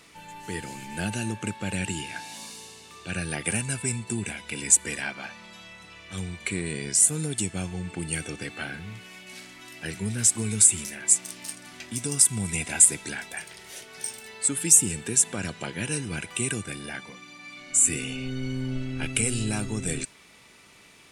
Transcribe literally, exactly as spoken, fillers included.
pero nada lo prepararía para la gran aventura que le esperaba. Aunque solo llevaba un puñado de pan, algunas golosinas y dos monedas de plata, suficientes para pagar al barquero del lago. Sí, aquel lago del